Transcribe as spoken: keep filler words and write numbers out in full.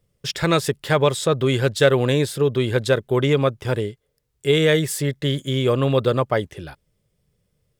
ଅନୁଷ୍ଠାନ ଶିକ୍ଷାବର୍ଷ ଦୁଇ ହଜାର ଉଣେଇଶ ରୁ ଦୁଇ ହଜାର କୋଡ଼ିଏ ମଧ୍ୟରେ ଏ ଆଇ ସି ଟି ଇ ଅନୁମୋଦନ ପାଇଥିଲା ।